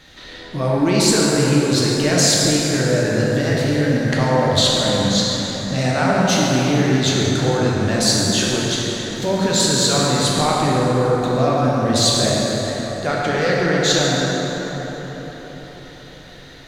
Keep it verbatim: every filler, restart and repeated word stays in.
Well, recently he was a guest speaker at an event here in Colorado Springs. And I want you to hear his recorded message, which focuses on his popular work, Love and Respect. Doctor Eggerichs,